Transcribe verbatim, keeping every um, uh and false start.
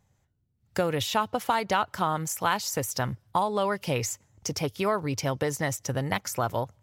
Go to shopify.com slash system, all lowercase, to take your retail business to the next level